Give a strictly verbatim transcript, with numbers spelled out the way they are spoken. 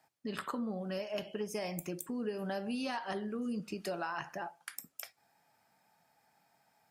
Nel comune è presente pure una via a lui intitolata.